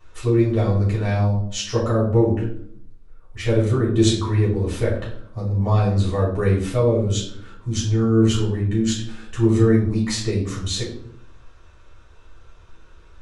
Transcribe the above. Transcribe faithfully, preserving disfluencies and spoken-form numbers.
floating down the canal, struck our boat, which had a very disagreeable effect on the minds of our brave fellows, whose nerves were reduced to a very weak state from sickness.